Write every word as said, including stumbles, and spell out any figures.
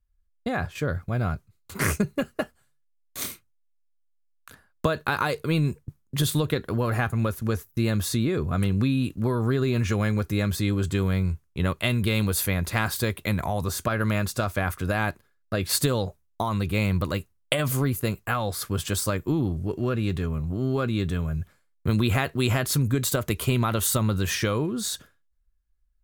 Yeah, sure. Why not? But I, I mean, just look at what happened with, with the M C U. I mean, we were really enjoying what the M C U was doing. You know, Endgame was fantastic, and all the Spider-Man stuff after that, like, still on the game. But, like, everything else was just like, ooh, wh- what are you doing? What are you doing? I mean, we had we had some good stuff that came out of some of the shows,